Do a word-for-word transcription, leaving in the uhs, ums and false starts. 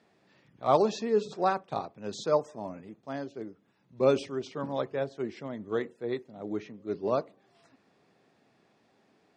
All you see is his laptop and his cell phone, and he plans to buzz through a sermon like that, so he's showing great faith, and I wish him good luck.